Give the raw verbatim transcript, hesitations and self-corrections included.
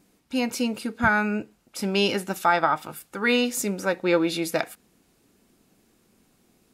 Pantene coupon to me is the five off of three. Seems like we always use that.